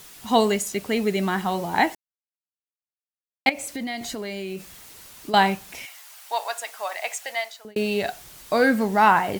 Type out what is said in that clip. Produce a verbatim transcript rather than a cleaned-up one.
holistically within my whole life. Exponentially, like, what what's it called? Exponentially override